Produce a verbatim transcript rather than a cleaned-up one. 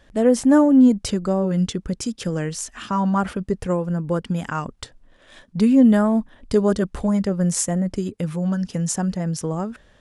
There is no need to go into particulars how Marfa Petrovna bought me out. Do you know to what a point of insanity a woman can sometimes love?